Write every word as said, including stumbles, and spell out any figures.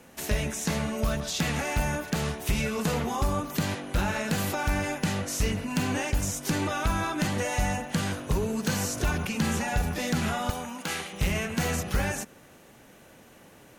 Thanks in what you have. Feel the warmth by the fire. Sitting next to mom and dad. Oh, the stockings have been hung. And there's presents.